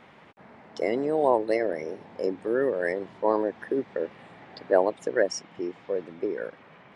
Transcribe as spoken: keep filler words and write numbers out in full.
Daniel O'Leary, a brewer and former cooper, developed the recipe for the beer.